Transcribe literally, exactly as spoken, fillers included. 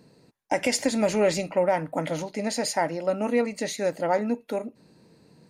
Aquestes mesures inclouran, quan resulti necessari, la no realització de treball nocturn.